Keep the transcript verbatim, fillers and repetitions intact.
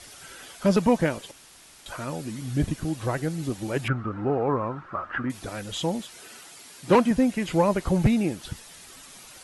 has a book out. How the mythical dragons of legend and lore are actually dinosaurs. Don't you think it's rather convenient?